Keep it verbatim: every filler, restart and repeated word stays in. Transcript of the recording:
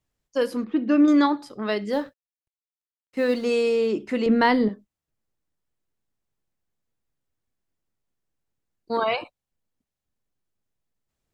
sont plus dominantes, on va dire, que les, que les mâles. Ouais.